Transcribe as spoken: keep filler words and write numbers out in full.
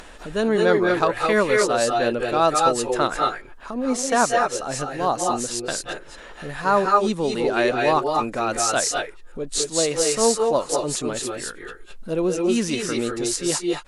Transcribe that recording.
I then remembered how careless I had been of God's holy time, how many Sabbaths I had lost and misspent, and how evilly I had walked in God's sight, which lay so close unto my spirit, that it was easy for me to see